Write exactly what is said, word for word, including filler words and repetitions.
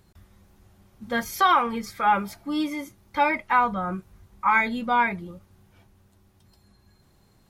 The song is from Squeeze's third album, Argy Bargy.